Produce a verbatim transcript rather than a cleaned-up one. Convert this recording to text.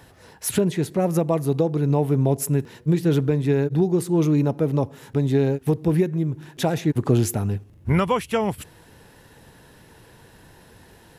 Sprzęt się sprawdza, bardzo dobry, nowy, mocny. Myślę, że będzie długo służył i na pewno będzie w odpowiednim czasie wykorzystany. Nowością w